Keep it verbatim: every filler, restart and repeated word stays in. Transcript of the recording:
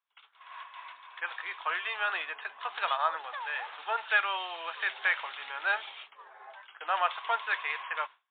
그래서 그게 걸리면 이제 코스가 망하는 건데, 두 번째로 했을 때 걸리면은 그나마 첫 번째 게이트가